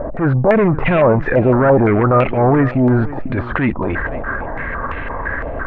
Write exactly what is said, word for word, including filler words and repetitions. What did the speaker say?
His budding talents as a writer were not always used discreetly.